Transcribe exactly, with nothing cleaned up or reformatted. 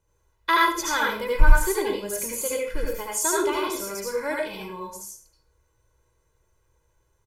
At the time, their proximity was considered proof that some dinosaurs were herd animals.